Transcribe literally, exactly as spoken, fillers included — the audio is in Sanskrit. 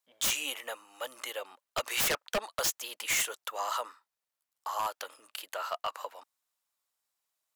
जीर्णं मन्दिरम् अभिशप्तम् अस्तीति श्रुत्वाहम् आतङ्कितः अभवम्।